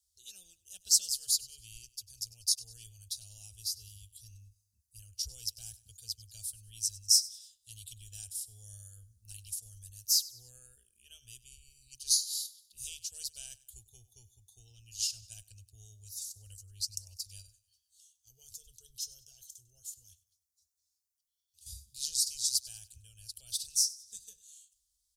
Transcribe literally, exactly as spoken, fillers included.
you know, episodes versus a movie, it depends on what story you want to tell. Obviously, you can, you know, Troy's back because MacGuffin reasons, and you can do that for ninety-four minutes, or, you know, maybe you just, hey, Troy's back, cool, cool, cool, cool, cool, and you just jump back in the pool with, for whatever reason, they're all together. I want them to bring Troy back the Worf way. He's just, he's just back and don't ask questions.